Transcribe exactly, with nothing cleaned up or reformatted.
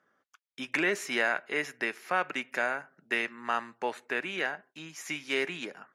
Iglesia es de fábrica de mampostería y sillería.